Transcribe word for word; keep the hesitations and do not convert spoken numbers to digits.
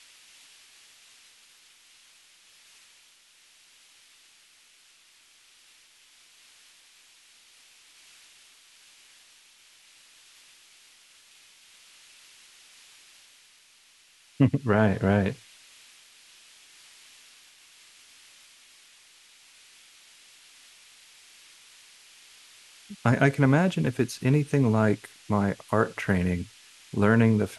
Right, right. I, I can imagine if it's anything like my art training, learning the